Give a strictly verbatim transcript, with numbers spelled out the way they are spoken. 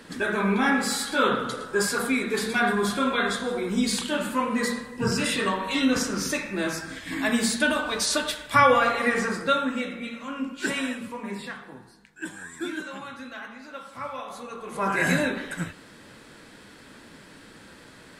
that the man stood, the Safi, this man who was stung by the scorpion, he stood from this position of illness and sickness, and he stood up with such power, it is as though he had been unchained from his shackles. These are the words in that, these are the power of Surah Al-Fatiha.